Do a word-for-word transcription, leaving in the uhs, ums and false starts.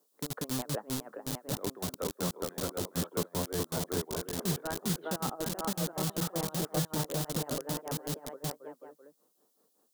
könnyebb lesz, könnyebb lesz.